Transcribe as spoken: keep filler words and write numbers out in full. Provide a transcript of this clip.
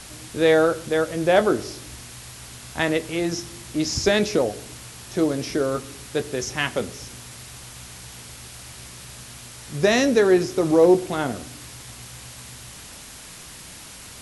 their, their endeavors. And it is essential to ensure that this happens. Then there is the road planner.